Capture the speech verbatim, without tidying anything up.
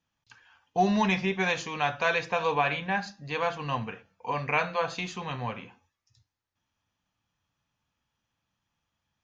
Un municipio de su natal estado Barinas lleva su nombre, honrando así su memoria.